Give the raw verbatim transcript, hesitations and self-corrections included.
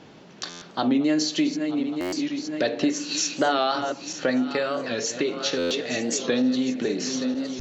Armenian Street, Bethesda, Frankel Estate Church, and Stanley Place.